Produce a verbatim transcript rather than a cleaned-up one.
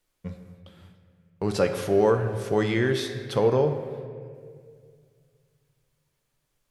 It was like four, four years total.